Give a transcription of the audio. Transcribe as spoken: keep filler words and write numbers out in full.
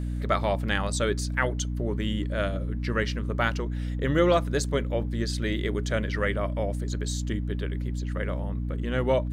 about half an hour, so it's out for the uh, duration of the battle. In real life, at this point, obviously, it would turn its radar off. It's a bit stupid that it keeps its radar on, but you know what?